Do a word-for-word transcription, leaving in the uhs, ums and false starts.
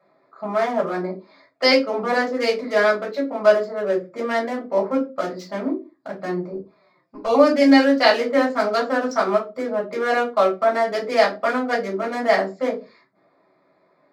କମାଇ ହେବନି। ତ ଏଇ କୁମ୍ଭ ରାଶିରେ ଏଇଠୁ ଜଣାପଡ଼ୁଛି କୁମ୍ଭ ରାଶିର ବ୍ୟକ୍ତିମାନେ ବହୁତ ପରିଶ୍ରମୀ ଅଟନ୍ତି। ବହୁ ଦିନରୁ ଚାଲିଥିବା ସଂଘର୍ଷର ସମାପ୍ତି ଘଟିବାର କଳ୍ପନା ଯଦି ଆପଣଙ୍କ ଜୀବନରେ ଆସେ